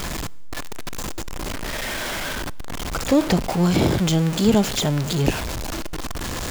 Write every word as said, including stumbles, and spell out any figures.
кто такой джангиров джангир?